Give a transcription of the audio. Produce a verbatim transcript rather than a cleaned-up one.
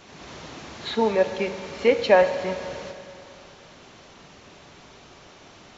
«Сумерки», все части.